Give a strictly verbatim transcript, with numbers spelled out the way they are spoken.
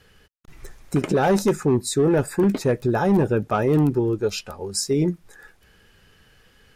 Die gleiche Funktion erfüllt der kleinere Baienburger Stausee.